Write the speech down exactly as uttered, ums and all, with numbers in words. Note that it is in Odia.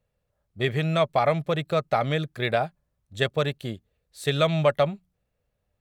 ବିଭିନ୍ନ ପାରମ୍ପରିକ ତାମିଲ କ୍ରୀଡ଼ା ଯେପରିକି ସିଲମ୍ବଟ୍ଟମ୍